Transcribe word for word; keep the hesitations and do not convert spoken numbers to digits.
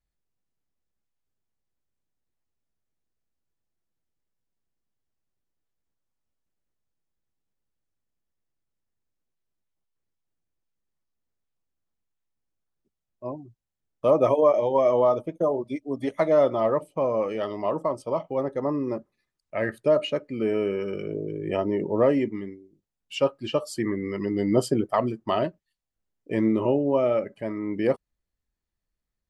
اه اه ده هو هو هو على فكره، ودي ودي حاجه نعرفها يعني، معروفه عن صلاح، وانا كمان عرفتها بشكل آه، يعني قريب من بشكل شخصي من من الناس اللي اتعاملت معاه، ان هو كان بياخد